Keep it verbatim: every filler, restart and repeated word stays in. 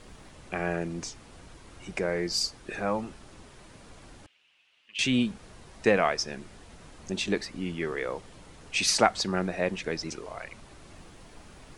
and he goes, Helm. She dead-eyes him. Then she looks at you, Uriel. She slaps him around the head and she goes, he's lying.